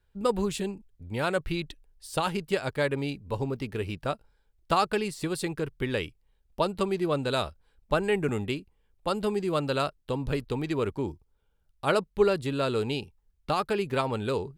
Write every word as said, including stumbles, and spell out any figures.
పద్మభూషణ్, జ్ఞానపీఠ్, సాహిత్య అకాడమీ బహుమతి గ్రహీత తాకళి శివశంకర్ పిళ్ళై పంతొమ్మిది వందల పన్నెండు నుండి పంతొమ్మిది వందల తొంభై తొమ్మిది వరకు అలప్పుళ జిల్లాలోని తాకళి గ్రామంలో